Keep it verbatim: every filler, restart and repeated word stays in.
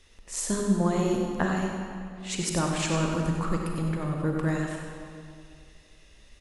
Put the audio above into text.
Some way I... She stopped short with a quick indraw of her breath.